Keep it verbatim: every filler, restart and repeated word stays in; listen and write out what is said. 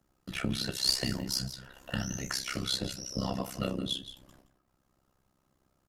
intrusive sills and extrusive lava flows.